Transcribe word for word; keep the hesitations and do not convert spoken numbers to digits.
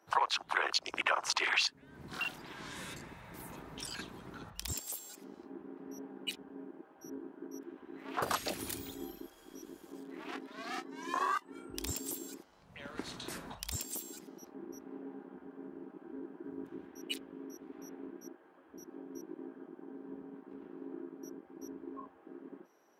Brought some bread. Meet me downstairs.